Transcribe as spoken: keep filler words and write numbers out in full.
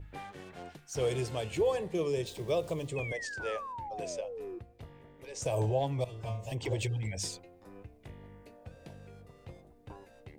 So it is my joy and privilege to welcome into our midst today, Melissa. Melissa, a warm welcome. Thank you for joining us.